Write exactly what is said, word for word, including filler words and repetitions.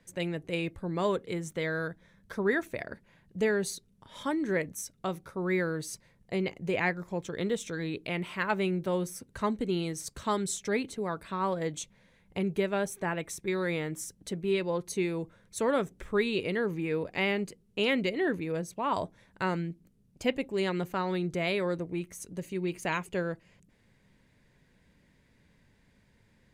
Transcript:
thing that they promote is their career fair. There's hundreds of careers in the agriculture industry, and having those companies come straight to our college and give us that experience to be able to sort of pre-interview and and interview as well. Um, typically on the following day or the weeks, the few weeks after.